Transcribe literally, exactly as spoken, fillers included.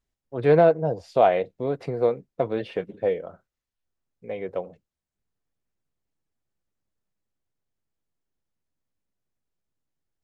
我觉得那那很帅，不过听说那不是选配吗？那个东西。